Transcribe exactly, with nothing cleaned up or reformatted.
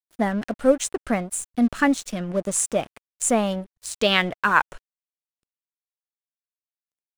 them approached the prince and punched him with a stick, saying, "Stand up."